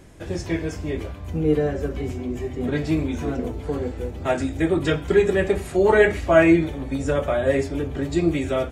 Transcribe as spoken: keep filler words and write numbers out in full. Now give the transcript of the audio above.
Status किएगा मेरा as a bridging bridging visa. हाँ जी, देखो जगप्रीत ने थे फोर एट फाइव वीजा पाया है, इस वेले ब्रिजिंग वीजा